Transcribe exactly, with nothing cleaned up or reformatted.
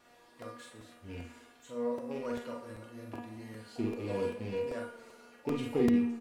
youngsters. Yeah. So I've always got them at the end of the year. See what they're like, yeah. Yeah. What do you think?